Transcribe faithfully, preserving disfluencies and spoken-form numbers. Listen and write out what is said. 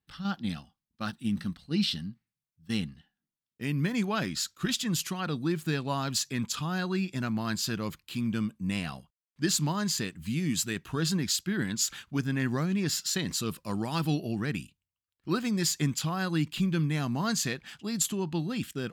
part now, but in completion, then. In many ways, Christians try to live their lives entirely in a mindset of kingdom now. This mindset views their present experience with an erroneous sense of arrival already. Living this entirely kingdom now mindset leads to a belief that